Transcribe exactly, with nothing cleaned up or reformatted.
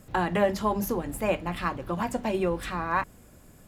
เดินชมสวนเสร็จนะคะเดี๋ยวก็ว่าจะไปโยคะ